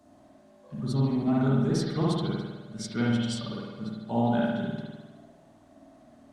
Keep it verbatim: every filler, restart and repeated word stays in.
It was only when I got this close to it, the strangeness of it was all evident.